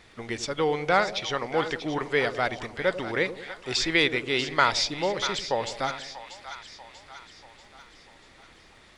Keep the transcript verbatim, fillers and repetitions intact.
lunghezza d'onda, ci sono molte curve a varie temperature e si vede che il massimo si sposta